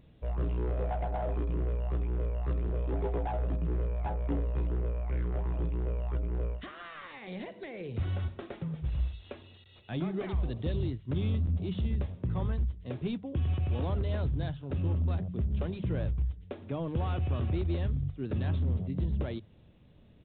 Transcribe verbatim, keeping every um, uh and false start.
Are you ready for the deadliest news, issues, comments, and people? Well, on now is National Talk Black with Trendy Trev, going live from B B M through the National Indigenous Radio.